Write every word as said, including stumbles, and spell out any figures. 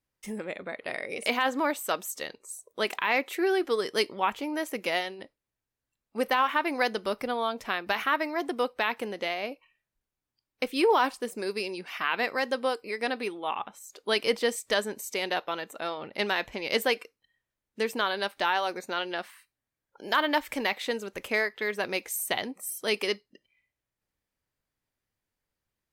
to The Vampire Diaries. It has more substance. Like, I truly believe, like, watching this again, without having read the book in a long time, but having read the book back in the day, if you watch this movie and you haven't read the book, you're gonna be lost. Like, it just doesn't stand up on its own, in my opinion. It's like, there's not enough dialogue, there's not enough, not enough connections with the characters that make sense. Like, it...